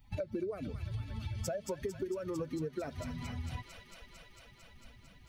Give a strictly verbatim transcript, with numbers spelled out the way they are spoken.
al peruano. ¿Sabes por qué el peruano no tiene plata?